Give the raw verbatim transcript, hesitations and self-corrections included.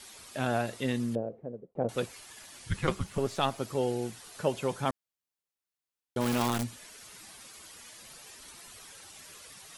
uh, in uh, kind of the Catholic, the Catholic philosophical, cultural conversation going on.